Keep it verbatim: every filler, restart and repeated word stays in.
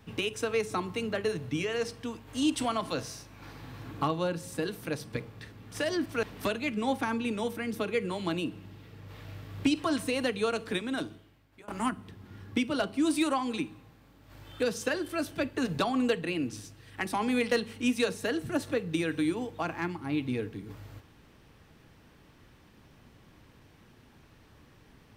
takes away something that is dearest to each one of us, our self-respect. Self-respect. Forget no family, no friends, forget no money. People say that you're a criminal. You're not. People accuse you wrongly. Your self-respect is down in the drains. And Swami will tell, is your self-respect dear to you or am I dear to you?